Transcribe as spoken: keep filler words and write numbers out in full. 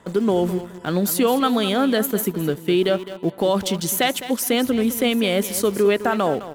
Novo anunciou na manhã desta segunda-feira o corte de sete por cento no I C M S sobre o etanol.